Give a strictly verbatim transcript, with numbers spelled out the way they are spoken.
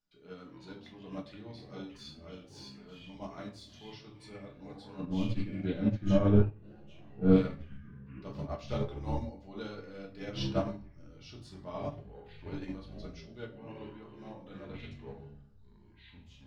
Äh, selbstloser Matthäus als, als äh, Nummer eins Torschütze hat neunzehnhundertneunzig im W M-Finale äh, davon Abstand genommen, obwohl er äh, der Stammschütze war, weil irgendwas mit seinem Schuhwerk war oder wie auch immer, und dann hat er festgenommen.